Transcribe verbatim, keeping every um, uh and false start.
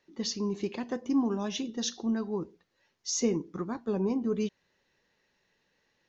de significat etimològic desconegut, sent probablement d'origen